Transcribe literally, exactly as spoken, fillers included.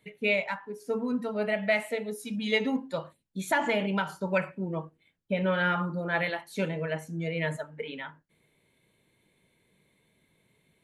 perché a questo punto potrebbe essere possibile tutto. Chissà se è rimasto qualcuno che non ha avuto una relazione con la signorina Sabrina.